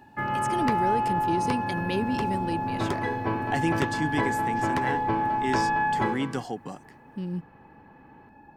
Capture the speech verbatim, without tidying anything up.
It's going to be really confusing and maybe even lead me astray. I think the two biggest things in that is to read the whole book. Hmm.